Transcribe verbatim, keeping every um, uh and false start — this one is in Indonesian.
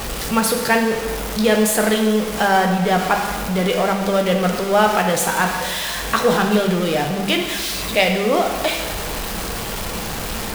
masukan yang sering uh, didapat dari orang tua dan mertua pada saat aku hamil dulu ya. Mungkin kayak dulu, eh